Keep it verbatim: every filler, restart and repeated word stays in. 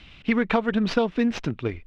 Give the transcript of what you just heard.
He recovered himself instantly,